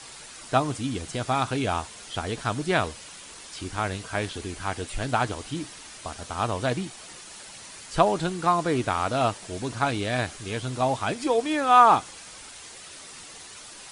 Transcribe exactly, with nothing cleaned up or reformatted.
当即眼前发黑啊，啥也看不见了。其他人开始对他这拳打脚踢，把他打倒在地。乔成刚被打得苦不堪言，连声高喊：“救命啊！”